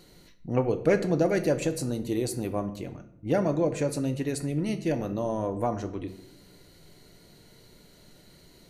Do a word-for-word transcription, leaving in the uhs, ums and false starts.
Вот, поэтому давайте общаться на интересные вам темы. Я могу общаться на интересные мне темы, но вам же будет